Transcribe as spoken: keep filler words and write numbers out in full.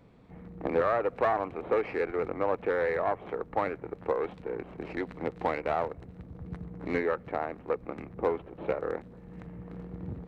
And there are the problems associated with a military officer appointed to the post, as, as you have pointed out, New York Times, Lippman, Post, et cetera.